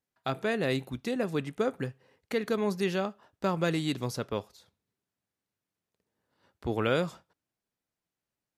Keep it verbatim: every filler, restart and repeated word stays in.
Appelle à écouter la voix du peuple, qu'elle commence déjà par balayer devant sa porte. Pour l'heure,